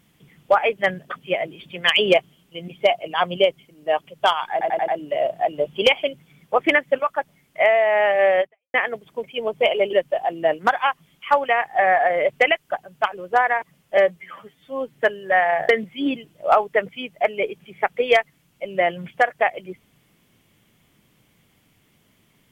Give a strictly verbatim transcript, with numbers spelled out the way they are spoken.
وأيضا التغطية الاجتماعية للنساء العاملات في القطاع الفلاحي. وفي نفس الوقت دعينا أنه بتكون في مساءلة للمرأة حول التلقى نتاع الوزارة بخصوص تنزيل أو تنفيذ الاتفاقية المشتركة اللي